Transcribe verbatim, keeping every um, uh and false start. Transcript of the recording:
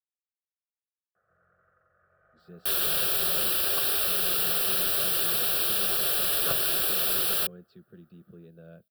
It's just go into pretty deeply into that.